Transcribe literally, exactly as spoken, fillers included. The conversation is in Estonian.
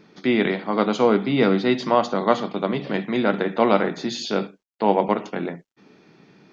piiri, aga ta soovib viie või seitsme aastaga kasvatada mitmeid miljardeid dollareid sisse toova portfelli.